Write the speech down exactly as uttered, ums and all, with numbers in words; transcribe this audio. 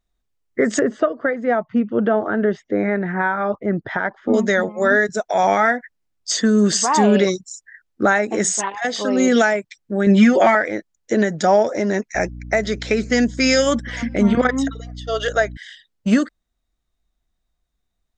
It's it's so crazy how people don't understand how impactful their Mm-hmm. words are to Right. students. Like, especially Exactly. like when you are in, an adult in an a education field and you are Mm-hmm. telling children like you